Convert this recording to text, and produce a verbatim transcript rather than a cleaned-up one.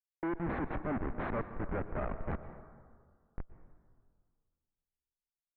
eighty-six hundred sub projectile.